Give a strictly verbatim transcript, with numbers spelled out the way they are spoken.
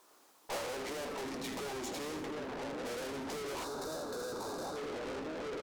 Parrokia politiko guztiek eragiten